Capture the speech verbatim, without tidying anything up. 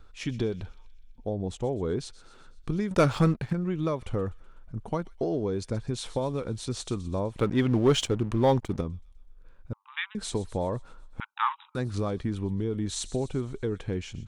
She did, almost always, believe that Hun- Henry loved her, and quite always that his father and sister loved and even wished her to belong to them. And so far, her doubts and anxieties were merely sportive irritation.